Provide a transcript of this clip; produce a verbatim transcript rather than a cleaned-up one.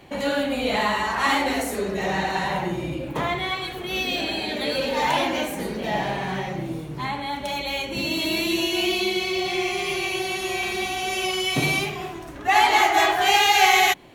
الدنيا أنا سوداني، أنا إفريقي أنا سوداني، أنا بلدي بلد الخير.